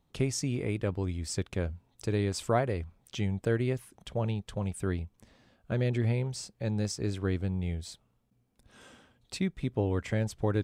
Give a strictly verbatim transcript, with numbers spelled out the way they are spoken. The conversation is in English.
K C A W Sitka. Today is Friday, June thirtieth, twenty twenty-three. I'm Andrew Hames, and this is Raven News. Two people were transported